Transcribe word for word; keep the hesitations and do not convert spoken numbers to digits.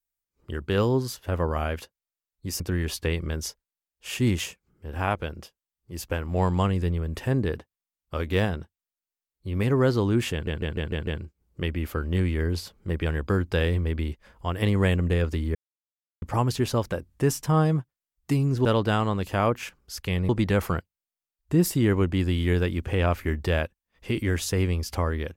Your bills have arrived. You see through your statements. Sheesh, it happened. You spent more money than you intended. Again. You made a resolution, maybe for New Year's, maybe on your birthday, maybe on any random day of the year. You promised yourself that this time, things will settle down on the couch, scanning will be different. This year would be the year that you pay off your debt, hit your savings target,